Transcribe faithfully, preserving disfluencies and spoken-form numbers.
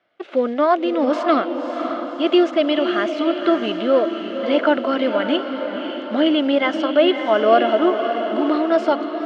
Phone नदिनुहोस् न। यदि उसले मेरो हाँसउठ्दो भिडियो रेकर्ड गर्यो भने मैले मेरा सबै फलोअरहरू गुमाउन सक्छु।